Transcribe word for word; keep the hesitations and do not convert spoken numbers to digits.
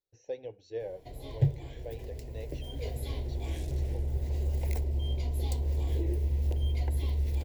The thing observed, one could find a connection between the experience of